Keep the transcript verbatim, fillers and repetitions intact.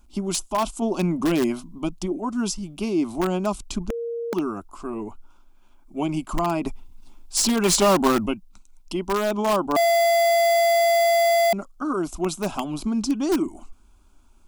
He was thoughtful and grave, but the orders he gave were enough to bewilder a crew. When he cried, "Steer to starboard, but keep her at larboard," what on earth was the helmsman to do?